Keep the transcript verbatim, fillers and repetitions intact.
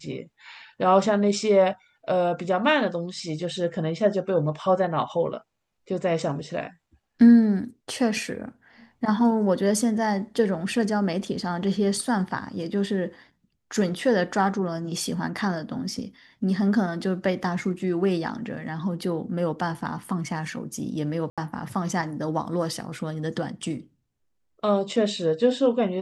节，然后像那些呃比较慢的东西，就是可能一下子就被我们抛在脑后了，就再也想不起来。嗯，确实。然后我觉得现在这种社交媒体上这些算法，也就是准确的抓住了你喜欢看的东西，你很可能就被大数据喂养着，然后就没有办法放下手机，也没有办法放下你的网络小说、你的短剧。嗯，确实，就是我感觉